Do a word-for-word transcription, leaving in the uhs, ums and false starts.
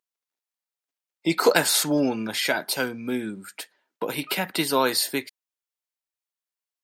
He could have sworn the chateau moved, but he kept his eyes fixed.